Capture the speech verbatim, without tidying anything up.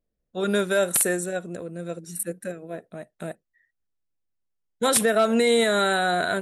Au neuf heures seize heures, au neuf heures dix-sept heures, ouais, ouais, ouais. Moi, je vais ramener un,